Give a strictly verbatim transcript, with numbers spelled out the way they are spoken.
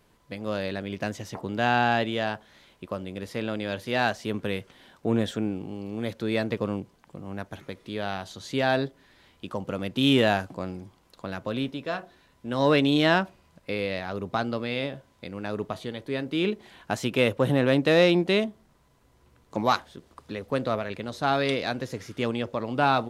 vengo de la militancia secundaria y cuando ingresé en la universidad siempre uno es un, un estudiante con, un, con una perspectiva social y comprometida con, con la política. No venía eh, agrupándome en una agrupación estudiantil, así que después en el veinte veinte, como va, les cuento para el que no sabe, antes existía Unidos por la UNDAB,